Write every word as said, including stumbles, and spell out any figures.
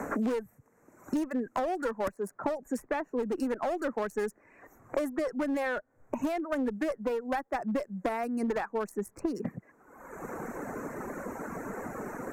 with even older horses, colts especially, but even older horses, is that when they're handling the bit, they let that bit bang into that horse's teeth.